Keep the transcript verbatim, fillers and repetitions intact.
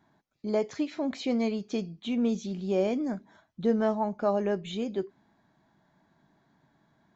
La trifonctionnalité dumézilienne demeure encore l'objet de